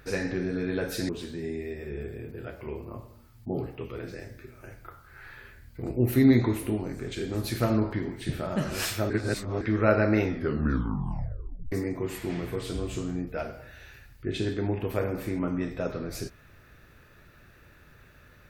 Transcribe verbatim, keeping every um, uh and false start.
Per esempio delle relazioni di, della Clò, no? Molto per esempio, ecco. Un film in costume mi piace, non si fanno più, si, fa, si fanno più raramente film in costume, forse non solo in Italia. Mi piacerebbe molto fare un film ambientato nel settanta.